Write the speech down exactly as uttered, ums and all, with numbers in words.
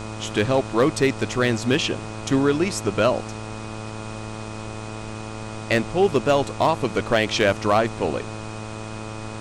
to help rotate the transmission to release the belt. And pull the belt off of the crankshaft drive pulley.